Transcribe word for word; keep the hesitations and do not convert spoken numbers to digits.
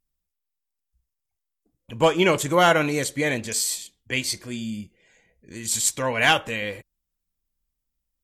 But, you know, to go out on E S P N and just basically just throw it out there,